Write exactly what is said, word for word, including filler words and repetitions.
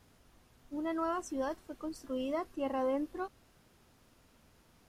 Una nueva ciudad fue construida tierra adentro.